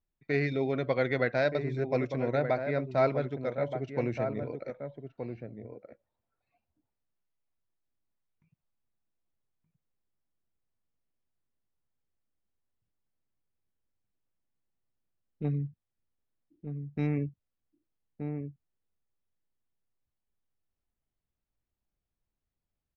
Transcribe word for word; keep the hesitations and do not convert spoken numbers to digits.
पे ही लोगों ने पकड़ के बैठा है, पे बस ही उसी से लोगों ने पोल्यूशन हो पकड़ रहा के है, बैठा है, बाकी हम बस उसी से साल भर जो पोल्यूशन हो कर रहे रहा हैं है, उससे कुछ बाकी हम पोल्यूशन साल नहीं भर हो जो रहा कर है। रहे हैं उससे कुछ पोल्यूशन नहीं हो रहा है। हम्म। हम्म। हम्म। हम्म।